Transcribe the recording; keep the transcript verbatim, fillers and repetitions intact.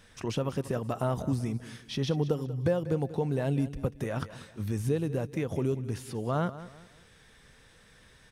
שלושה וחצי ארבעה אחוזים, שיש שם עוד הרבה הרבה מקום לאן להתפתח, וזה לדעתי יכול להיות בשורה